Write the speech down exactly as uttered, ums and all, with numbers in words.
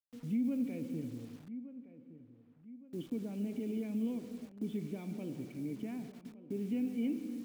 जीवन कैसे हो, जीवन कैसे हो, जीवन उसको जानने के लिए हम लोग कुछ एग्जाम्पल सीखेंगे। क्या? Present in